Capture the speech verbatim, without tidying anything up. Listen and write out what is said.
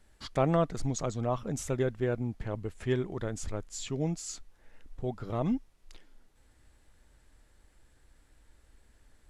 Standard. Es muss also nachinstalliert werden per Befehl oder Installationsprogramm.